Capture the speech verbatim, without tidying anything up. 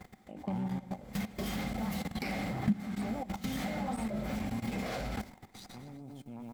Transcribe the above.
ごにんの